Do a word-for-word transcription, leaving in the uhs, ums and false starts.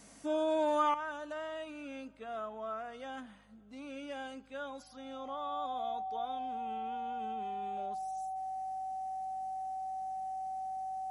عليك ويهديك صراطا